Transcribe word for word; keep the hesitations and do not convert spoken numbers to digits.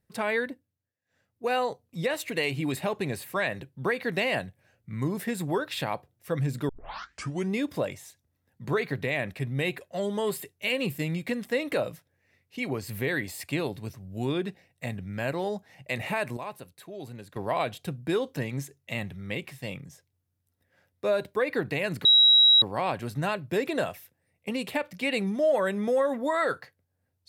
tired? Well, yesterday he was helping his friend, Breaker Dan, move his workshop from his garage to a new place. Breaker Dan could make almost anything you can think of. He was very skilled with wood and metal and had lots of tools in his garage to build things and make things. But Breaker Dan's garage was not big enough, and he kept getting more and more work.